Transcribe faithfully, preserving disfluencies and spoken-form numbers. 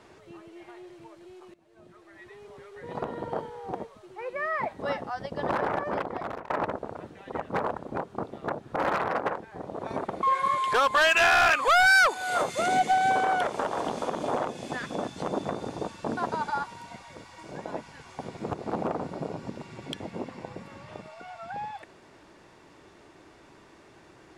Hey, Dad! Wait, are they gonna go, Brandon! Woo!